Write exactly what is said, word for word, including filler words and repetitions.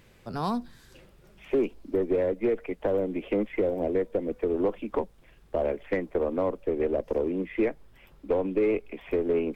¿no? Sí, desde ayer que estaba en vigencia un alerta meteorológico para el centro norte de la provincia, donde se le